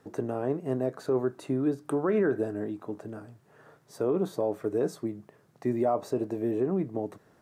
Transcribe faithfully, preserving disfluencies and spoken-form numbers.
to nine, and x over two is greater than or equal to nine. So to solve for this, we'd do the opposite of division. We'd multiply